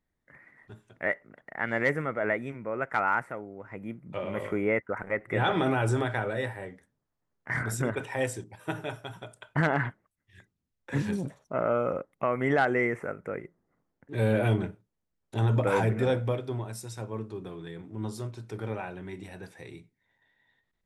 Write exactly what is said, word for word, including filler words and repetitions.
آه، انا لازم ابقى لئيم، بقولك على عشاء وهجيب اه مشويات وحاجات يا كده. عم انا عازمك على اي حاجة، بس انت تحاسب. اه اه، مين اللي عليه يسأل طيب؟ آه، انا انا بقى طيب هدي لك يلا. برضو مؤسسة برضو دولية، منظمة التجارة العالمية دي هدفها ايه؟